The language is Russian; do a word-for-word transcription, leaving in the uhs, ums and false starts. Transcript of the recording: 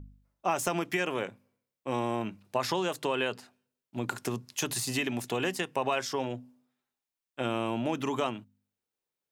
А, самое первое. Э, пошел я в туалет. Мы как-то вот что-то сидели мы в туалете по-большому. Э, мой друган